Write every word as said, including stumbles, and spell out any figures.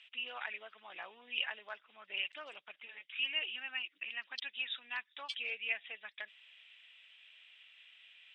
al igual como de la U D I, al igual como de todos los partidos de Chile, y yo me, me encuentro que es un acto que debería ser bastante